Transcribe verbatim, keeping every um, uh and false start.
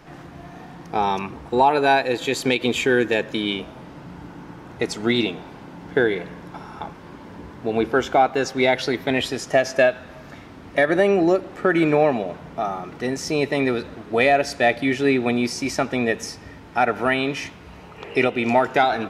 Um, a lot of that is just making sure that the it's reading, period. Um, when we first got this, we actually finished this test step. Everything looked pretty normal. Um, didn't see anything that was way out of spec. Usually when you see something that's out of range, it'll be marked out in